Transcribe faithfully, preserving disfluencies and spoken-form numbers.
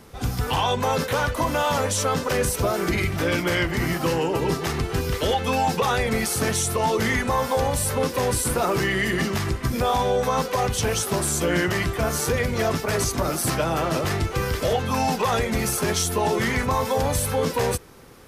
Ama kako naša prespa nigde ne vido, odubaj mi se što ima Gospod ostavil, na ova pače što se vika zemlja prespanska, odubaj mi se što ima Gospod ostavil.